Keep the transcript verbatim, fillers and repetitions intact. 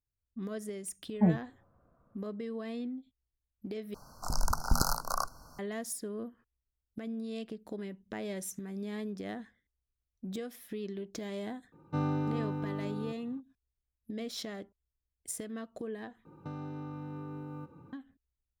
Moses Kira, Bobi Wine, David Alaso ma nyinge kikume Pius Manyanja, Geoffrey Lutaya, Leo Palayeng, Meshack Semakula